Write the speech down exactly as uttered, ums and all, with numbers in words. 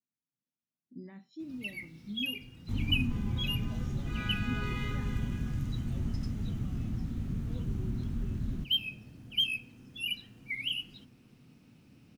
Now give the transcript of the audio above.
La filière bio